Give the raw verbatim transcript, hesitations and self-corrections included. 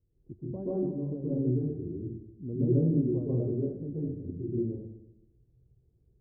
Despite not playing regularly, Mulaney required reputation for being a